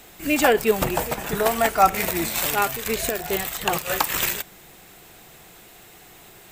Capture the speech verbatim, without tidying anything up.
नहीं चढ़ती होंगी किलो में, काफ़ी पीस काफ़ी पीस चढ़ते हैं। अच्छा